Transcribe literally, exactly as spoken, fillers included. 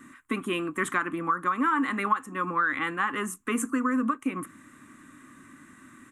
thinking there's got to be more going on, and they want to know more. And that is basically where the book came from.